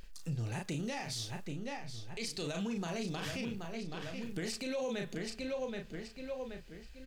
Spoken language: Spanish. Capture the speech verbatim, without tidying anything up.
No la tengas, no la tengas. Esto da muy mala imagen, muy mala imagen. Pero es que luego me, pero es que luego me, pero es que luego me, pero es que